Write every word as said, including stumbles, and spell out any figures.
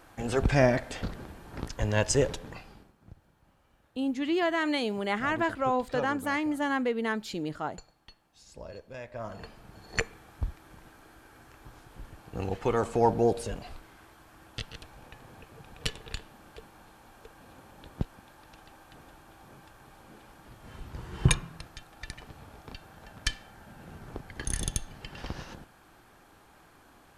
These are packed and that's it. اینجوری یادم نمیمونه. هر وقت راه افتادم زنگ میزنم ببینم چی میخوای. Slide it back on. Then we'll put our four bolts in.